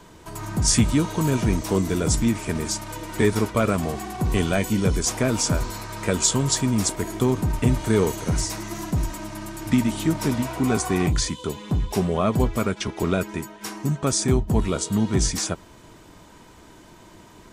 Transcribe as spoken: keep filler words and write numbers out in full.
Siguió con El Rincón de las Vírgenes, Pedro Páramo, El Águila Descalza, Calzón sin Inspector, entre otras. Dirigió películas de éxito, como Agua para Chocolate, Un paseo por las nubes y Zapatos.